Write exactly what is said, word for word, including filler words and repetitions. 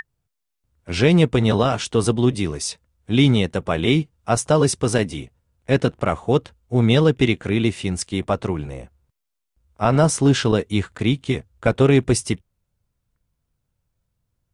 Женя поняла, что заблудилась. Линия тополей осталась позади. Этот проход умело перекрыли финские патрульные. Она слышала их крики, которые постепенно